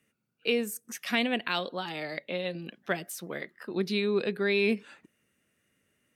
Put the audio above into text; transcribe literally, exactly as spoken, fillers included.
is kind of an outlier in Brett's work. Would you agree?